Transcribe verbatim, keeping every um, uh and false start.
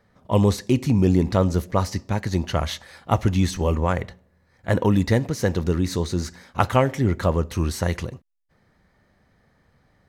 Almost eighty million tons of plastic packaging trash are produced worldwide, and only ten percent of the resources are currently recovered through recycling.